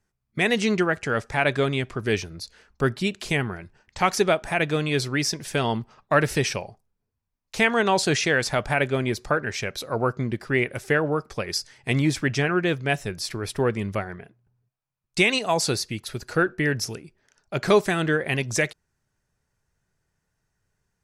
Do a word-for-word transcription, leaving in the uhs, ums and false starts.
Managing Director of Patagonia Provisions, Birgit Cameron, talks about Patagonia's recent film, Artificial. Cameron also shares how Patagonia's partnerships are working to create a fair workplace and use regenerative methods to restore the environment. Danny also speaks with Kurt Beardsley, a co-founder and executive